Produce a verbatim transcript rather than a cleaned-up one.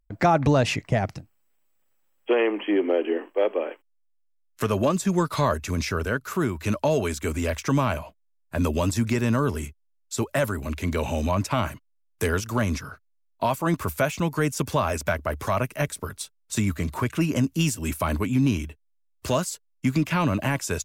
God bless you, Captain. Same to you, my dear. Bye-bye. For the ones who work hard to ensure their crew can always go the extra mile, and the ones who get in early so everyone can go home on time, there's Grainger, offering professional-grade supplies backed by product experts so you can quickly and easily find what you need. Plus, you can count on access